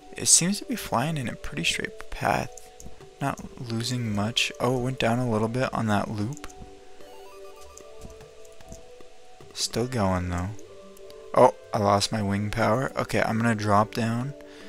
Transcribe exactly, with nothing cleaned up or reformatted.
It seems to be flying in a pretty straight path. Not losing much. Oh, it went down a little bit on that loop. Still going though. Oh, I lost my wing power. Okay, I'm gonna drop down